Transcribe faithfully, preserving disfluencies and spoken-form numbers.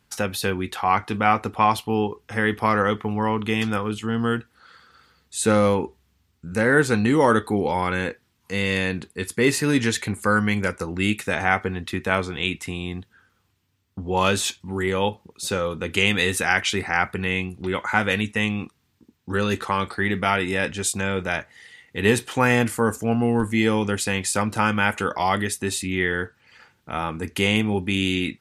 episode we talked about the possible Harry Potter open world game that was rumored. So there's a new article on it, and it's basically just confirming that the leak that happened in two thousand eighteen was real. So the game is actually happening. We don't have anything really concrete about it yet. Just know that it is planned for a formal reveal. They're saying sometime after August this year. Um, the game will be